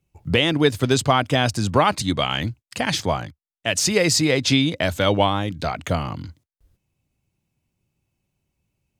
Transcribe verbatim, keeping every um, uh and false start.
Bandwidth for this podcast is brought to you by CacheFly at C A C H E F L Y dot com.